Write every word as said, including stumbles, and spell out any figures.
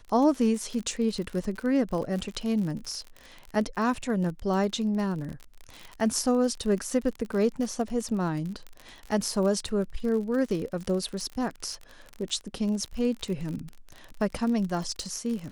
All these he treated with agreeable entertainments, and after an obliging manner, and so as to exhibit the greatness of his mind, and so as to appear worthy of those respects which the kings paid to him, by coming thus to see him.